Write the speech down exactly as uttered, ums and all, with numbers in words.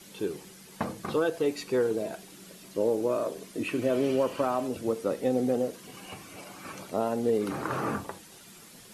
too. So that takes care of that. So uh, you shouldn't have any more problems with the intermittent on the